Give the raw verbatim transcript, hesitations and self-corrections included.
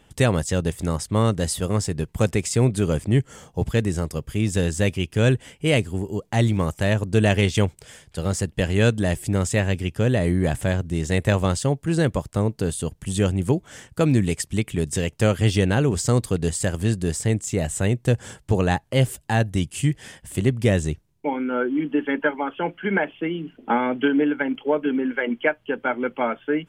en matière de financement, d'assurance et de protection du revenu auprès des entreprises agricoles et agroalimentaires de la région. Durant cette période, la financière agricole a eu à faire des interventions plus importantes sur plusieurs niveaux, comme nous l'explique le directeur régional au Centre de services de Saint-Hyacinthe pour la F A D Q, Philippe Gazé. On a eu des interventions plus massives en deux mille vingt-trois deux mille vingt-quatre que par le passé